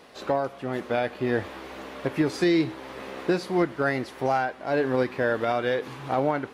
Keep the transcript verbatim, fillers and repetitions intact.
scarf joint back here. If you'll see, this wood grain's flat. I didn't really care about it. I wanted to